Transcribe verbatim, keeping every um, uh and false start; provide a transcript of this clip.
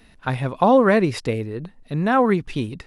I have already stated, and now repeat,